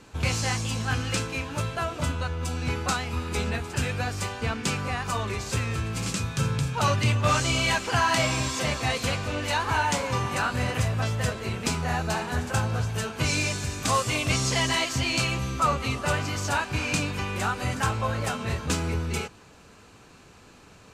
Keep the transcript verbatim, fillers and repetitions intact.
Kesä ihan liki, mutta lunta tuli vain. Minne flygasit ja mikä oli syy? Oltiin Bonnie ja Clyde sekä Jekyll ja Hyde. Ja me repasteltiin mitä vähän rapasteltiin. Oltiin itsenäisiä, oltiin toisissakin. Ja me napojamme tutkittiin.